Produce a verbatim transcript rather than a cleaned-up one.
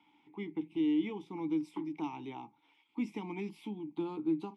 qui perché io sono del sud Italia, qui stiamo nel sud del Giappone.